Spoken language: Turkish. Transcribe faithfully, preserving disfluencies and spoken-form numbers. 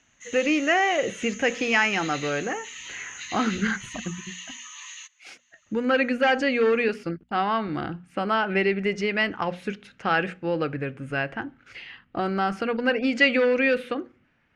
ile sirtaki yan yana böyle. Ondan sonra bunları güzelce yoğuruyorsun, tamam mı? Sana verebileceğim en absürt tarif bu olabilirdi zaten. Ondan sonra bunları iyice yoğuruyorsun.